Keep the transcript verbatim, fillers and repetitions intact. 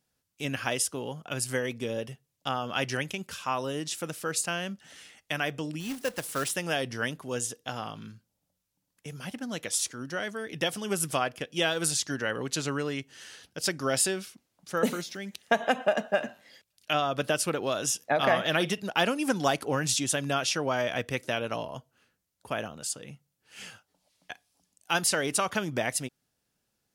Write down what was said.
in high school. I was very good. Um, I drank in college for the first time. And I believe that the first thing that I drank was, um, it might have been like a screwdriver. It definitely was vodka. Yeah, it was a screwdriver, which is a really, that's aggressive for a first drink. Uh, but that's what it was. Okay. Uh, and I didn't, I don't even like orange juice. I'm not sure why I picked that at all, quite honestly. I'm sorry. It's all coming back to me.